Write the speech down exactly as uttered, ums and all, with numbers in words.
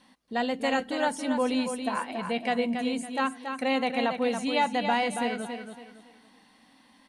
La letteratura simbolista e decadentista crede che la poesia debba essere